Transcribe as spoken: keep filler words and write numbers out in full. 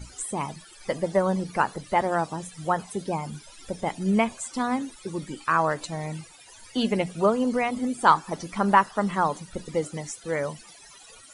said that the villain had got the better of us once again, but that next time it would be our turn, even if William Brand himself had to come back from hell to put the business through.